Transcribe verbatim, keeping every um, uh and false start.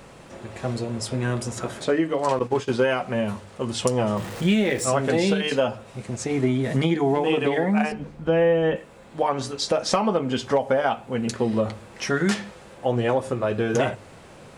It comes on the swing arms and stuff. So you've got one of the bushes out now of the swing arm. Yes, I indeed. can see the you can see the needle roller needle, bearings, and they're ones that start. Some of them just drop out when you pull the. True. On the Elephant, they do that. Yeah.